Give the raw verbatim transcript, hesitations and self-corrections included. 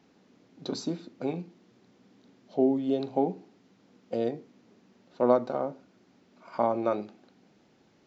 Josef Ng Ho Yuen Hoe and Faridah Hanum